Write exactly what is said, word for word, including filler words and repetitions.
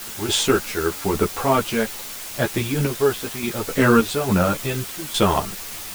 researcher for the project at the University of Arizona in Tucson.